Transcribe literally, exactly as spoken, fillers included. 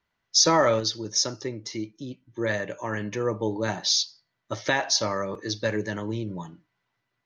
Sorrows with something to eat bread are endurable less; a fat sorrow is better than a lean one.